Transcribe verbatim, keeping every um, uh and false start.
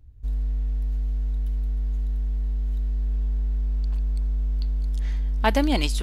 ადამიანის